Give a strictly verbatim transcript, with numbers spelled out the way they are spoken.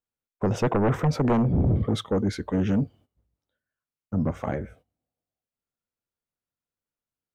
For the sake of reference again, let's call this equation number five.